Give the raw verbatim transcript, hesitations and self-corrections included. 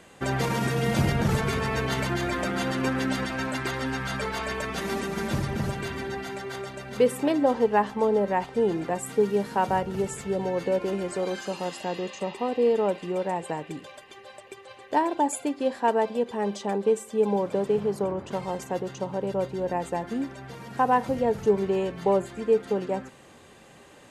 بسم الله الرحمن الرحیم. دسته خبری سی مرداد هزار و چهارصد و چهار رادیو رضوی. در بسته خبری پنجشنبه سی مرداد هزار و چهارصد و چهار رادیو رضوی خبرهایی از جمله بازدید تولیت